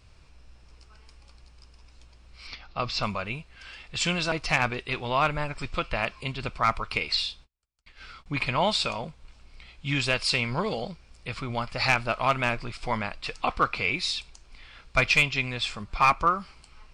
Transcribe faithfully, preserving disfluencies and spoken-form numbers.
of somebody, as soon as I tab it, it will automatically put that into the proper case. We can also use that same rule if we want to have that automatically format to uppercase by changing this from Popper